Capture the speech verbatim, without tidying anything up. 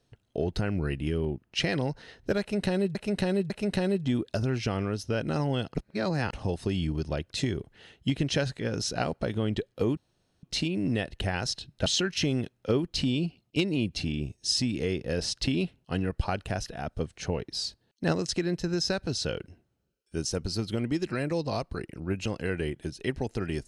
old time radio channel that I can kind of can kind of can kind of do other genres that not only yell out, hopefully you would like too. You can check us out by going to O T Netcast, searching O T N E T C A S T on your podcast app of choice. Now let's get into this episode. This episode is going to be The Grand Ole Opry. Original air date is April thirtieth,